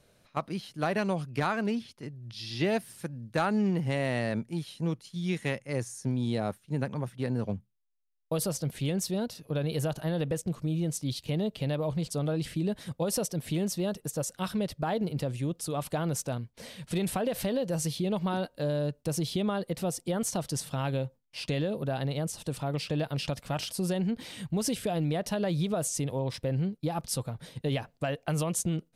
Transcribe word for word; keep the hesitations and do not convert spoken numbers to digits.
Habe ich leider noch gar nicht. Jeff Dunham. Ich notiere es mir. Vielen Dank nochmal für die Erinnerung. Äußerst empfehlenswert. Oder nee, ihr sagt, einer der besten Comedians, die ich kenne, kenne aber auch nicht sonderlich viele. Äußerst empfehlenswert ist das Ahmed Biden-Interview zu Afghanistan. Für den Fall der Fälle, dass ich hier nochmal, äh, dass ich hier mal etwas Ernsthaftes frage, stelle oder eine ernsthafte Frage stelle, anstatt Quatsch zu senden, muss ich für einen Mehrteiler jeweils zehn Euro spenden. Ihr Abzucker. Äh, ja, weil ansonsten